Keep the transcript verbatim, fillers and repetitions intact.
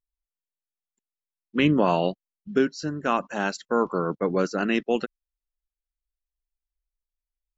Meanwhile, Boutsen got past Berger but was unable to